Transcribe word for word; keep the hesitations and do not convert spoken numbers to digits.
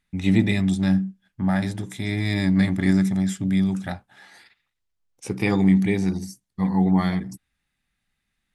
dividendos, né? Mais do que na empresa que vai subir e lucrar. Você tem alguma empresa, alguma.